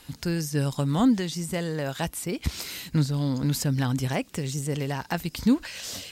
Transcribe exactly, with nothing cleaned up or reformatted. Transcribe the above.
Chanteuse romande de Gisèle Ratzé. Nous, aurons, nous sommes là en direct. Gisèle est là avec nous.